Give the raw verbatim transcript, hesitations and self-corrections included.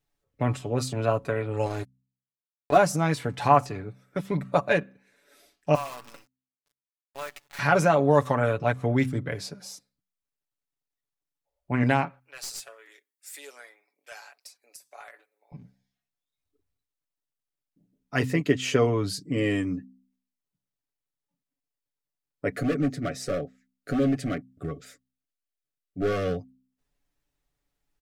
bunch of listeners out there that are like, well, that's nice for Tatu, but um, like, how does that work on a like a weekly basis when you're not necessarily feeling that inspired in the moment? I think it shows in like commitment to myself, commitment to my growth. Well,